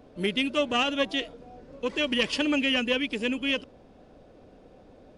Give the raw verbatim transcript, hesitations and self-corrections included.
meeting तो बाद उत्ते ऑब्जैक्शन मंगे जाते हैं भी किसी को कोई